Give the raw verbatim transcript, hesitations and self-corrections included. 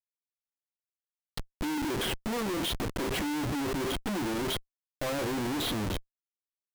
We experience the picture with its fingers while we listen